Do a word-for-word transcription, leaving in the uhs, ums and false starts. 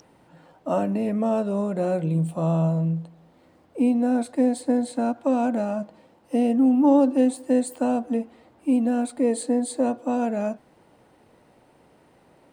Anem a adorar l'infant. I nasqué sense parat en un modest estable, i nasqué sense parat